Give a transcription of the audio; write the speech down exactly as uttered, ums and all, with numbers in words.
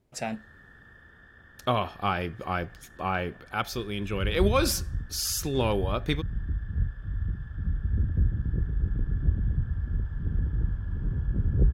ten. Oh, I, I, I absolutely enjoyed it. It was slower. People.